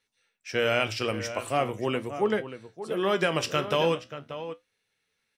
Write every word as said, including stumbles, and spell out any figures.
של המשפחה וכו' וכו', זה לא יודע, משכנתאות,